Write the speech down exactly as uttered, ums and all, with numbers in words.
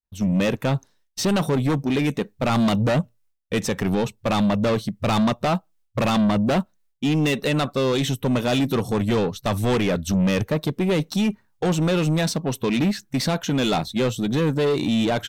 Τζουμέρκα, σε ένα χωριό που λέγεται Πράμαντα, έτσι ακριβώς, Πράμαντα, όχι Πράματα, Πράμαντα. Είναι ένα από το, ίσως το μεγαλύτερο χωριό στα βόρεια Τζουμέρκα και πήγα εκεί ως μέρος μιας αποστολής της Action Ελλάς. Για όσους δεν ξέρετε, η Action